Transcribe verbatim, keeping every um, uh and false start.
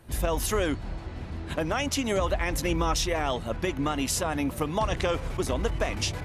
fell through. A nineteen-year-old Anthony Martial, a big money signing from Monaco, was on the bench.